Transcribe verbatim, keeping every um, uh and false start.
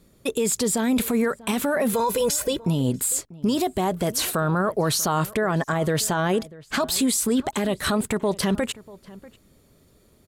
is designed for your ever-evolving sleep needs. Need a bed that's firmer or softer on either side? Helps you sleep at a comfortable temperature?